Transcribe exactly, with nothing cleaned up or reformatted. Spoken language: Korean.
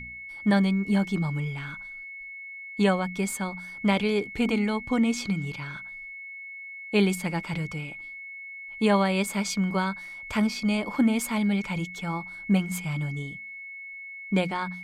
너는 여기 머물라. 여호와께서 나를 베델로 보내시느니라. 엘리사가 가로되 여호와의 사심과 당신의 혼의 삶을 가리켜 맹세하노니 내가